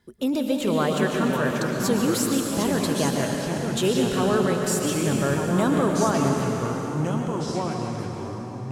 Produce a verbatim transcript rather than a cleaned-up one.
Individualize your comfort so you sleep better together. J D Power ranks Sleep Number number one. Number one.